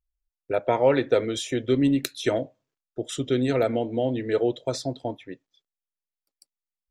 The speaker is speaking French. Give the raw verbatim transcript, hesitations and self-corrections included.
La parole est à Monsieur Dominique Tian, pour soutenir l'amendement numéro trois cent trente-huit.